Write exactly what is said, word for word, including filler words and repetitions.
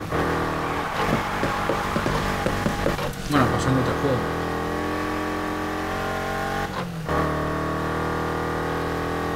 Bueno, pasando otro juego.